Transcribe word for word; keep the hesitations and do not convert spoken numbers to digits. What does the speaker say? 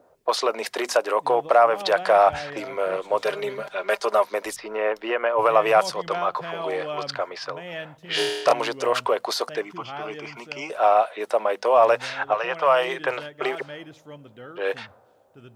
Posledných tridsať rokov práve vďaka tým moderným metodám v medicíne vieme oveľa viac o tom, ako funguje ľudská myseľ. Že tam už je trošku aj kúsok tej výpočtovej techniky a je tam aj to, ale, ale je to aj ten vplyv, že